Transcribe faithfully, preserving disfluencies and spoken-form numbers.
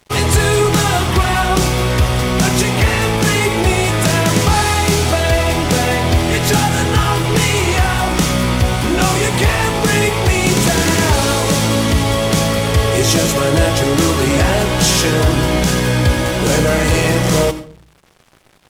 Just my natural reaction when I hear from